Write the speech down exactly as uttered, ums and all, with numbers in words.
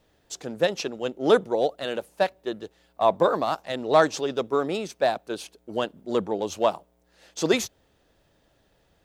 convention went liberal, and it affected uh, Burma, and largely the Burmese Baptists went liberal as well. So these